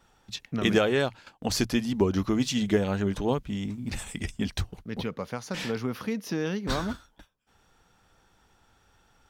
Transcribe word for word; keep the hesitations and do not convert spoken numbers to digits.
Non, et mais... derrière, on s'était dit, bon, Djokovic, il gagnera jamais le tournoi, puis il a gagné le tournoi. Mais tu vas pas faire ça, tu vas jouer Fritz, Eric, vraiment ?